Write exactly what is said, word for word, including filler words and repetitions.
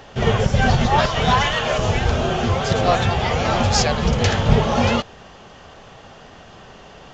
Just send it to me.